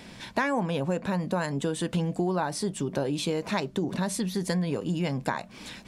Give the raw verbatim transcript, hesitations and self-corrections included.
当然我们也会判断就是评估啦事主的一些态度，他是不是真的有意愿改。